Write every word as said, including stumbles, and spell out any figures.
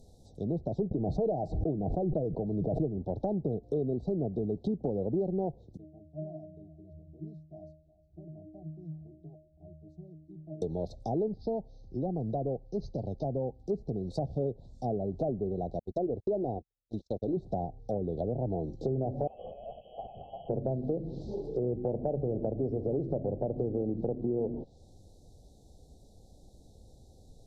En estas últimas horas, una falta de comunicación importante en el seno del equipo de gobierno, Alonso le ha mandado este recado, este mensaje al alcalde de la capital berciana, el socialista Olegario Ramón. Una importante eh, por parte del Partido Socialista, por parte del propio